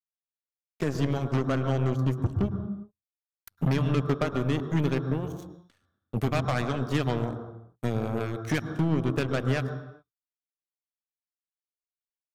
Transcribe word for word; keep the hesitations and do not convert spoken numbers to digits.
quasiment globalement nocif pour tout, mais on ne peut pas donner une réponse. On ne peut pas, par exemple, dire euh, euh, cuire tout de telle manière